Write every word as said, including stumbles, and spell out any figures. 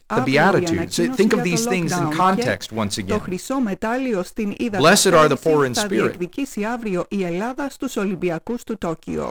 the Beatitudes. Think of these things in context once again. Blessed are the poor in spirit.